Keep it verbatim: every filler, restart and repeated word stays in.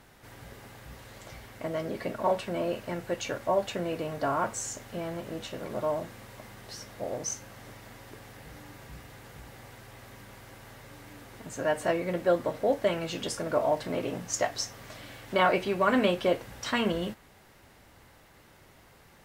And then you can alternate and put your alternating dots in each of the little holes. And so that's how you're going to build the whole thing, is you're just going to go alternating steps. Now if you want to make it tiny,